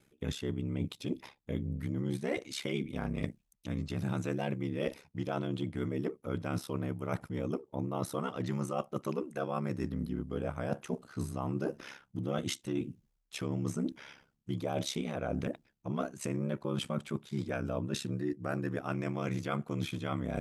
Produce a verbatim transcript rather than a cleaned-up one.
yaşayabilmek için. E, günümüzde şey yani yani cenazeler bile bir an önce gömelim, öğleden sonraya bırakmayalım. Ondan sonra acımızı atlatalım, devam edelim gibi böyle hayat çok hızlandı. Bu da işte çağımızın bir gerçeği herhalde. Ama seninle konuşmak çok iyi geldi abla. Şimdi ben de bir annemi arayacağım, konuşacağım yani.